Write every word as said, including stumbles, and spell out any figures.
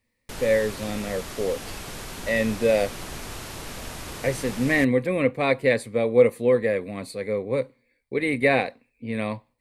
bears on our fort. And uh, I said, man, we're doing a podcast about what a floor guy wants. I go, what, what do you got? You know?